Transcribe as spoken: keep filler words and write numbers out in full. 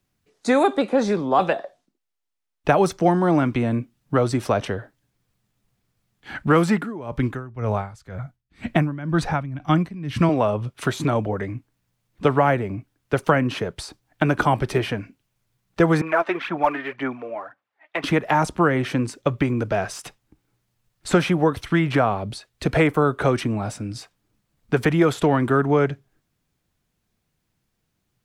Do it because you love it. That was former Olympian Rosie Fletcher. Rosie grew up in Girdwood, Alaska, and remembers having an unconditional love for snowboarding. The riding, the friendships, and the competition. There was nothing she wanted to do more, and she had aspirations of being the best. So she worked three jobs to pay for her coaching lessons. The video store in Girdwood,